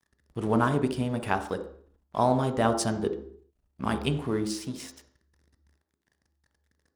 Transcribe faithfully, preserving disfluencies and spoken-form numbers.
But when I became a Catholic, all my doubts ended. My inquiries ceased.